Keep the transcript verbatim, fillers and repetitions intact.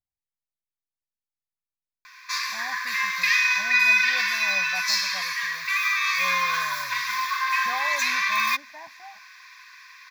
Ah, sí, sí, sí. En ese sentido somos bastante parecidos. Eh, yo en mi, en mi caso